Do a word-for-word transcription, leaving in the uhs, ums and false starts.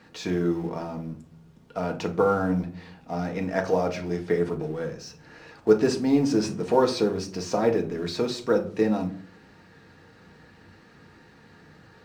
to, um, uh, to burn uh, in ecologically favorable ways. What this means is that the Forest Service decided they were so spread thin on